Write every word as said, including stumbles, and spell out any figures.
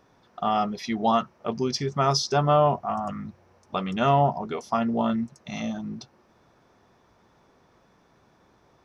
Um, if you want a Bluetooth mouse demo, um, let me know. I'll go find one, and